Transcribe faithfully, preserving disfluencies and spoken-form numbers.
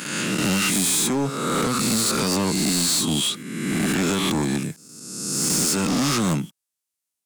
И все, как им сказал Иисус, приготовили. За ужином